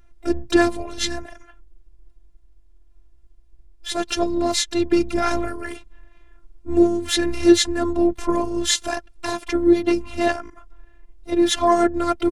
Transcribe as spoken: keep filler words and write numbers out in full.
The devil is in him. Such a lusty beguilery moves in his nimble prose that after reading him, it is hard not to